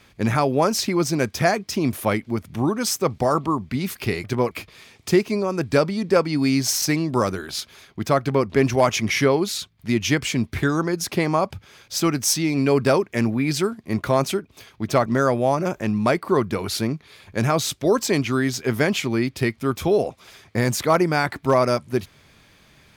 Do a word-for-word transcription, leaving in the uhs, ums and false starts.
and how once he was in a tag team fight with Brutus the Barber Beefcake about taking on the W W E's Singh Brothers. We talked about binge-watching shows. The Egyptian pyramids came up. So did seeing No Doubt and Weezer in concert. We talked marijuana and microdosing and how sports injuries eventually take their toll. And Scotty Mac brought up that